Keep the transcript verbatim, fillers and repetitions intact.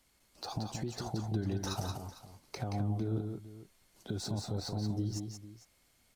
trente-huit route de l'Étrat, quarante-deux, deux cent soixante-dix